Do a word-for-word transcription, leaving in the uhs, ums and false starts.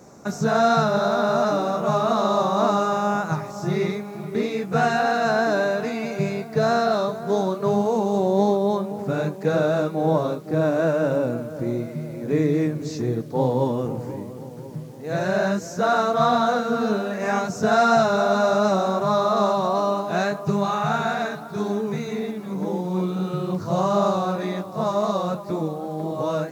سارى أحسن ببارئك الظنون فكم وكم في رمش طرف يسر الإعسار أتعد منه الخارقات